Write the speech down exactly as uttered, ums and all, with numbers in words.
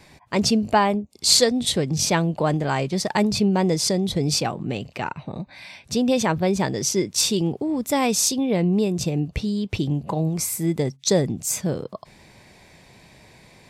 安亲班生存相关的啦，也就是安亲班的生存小美嘎。今天想分享的是，请勿在新人面前批评公司的政策。